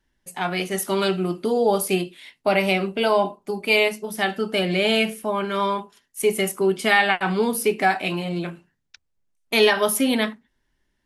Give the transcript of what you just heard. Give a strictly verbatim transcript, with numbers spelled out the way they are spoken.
A veces con el Bluetooth o si, por ejemplo, tú quieres usar tu teléfono, si se escucha la música en el, en la bocina,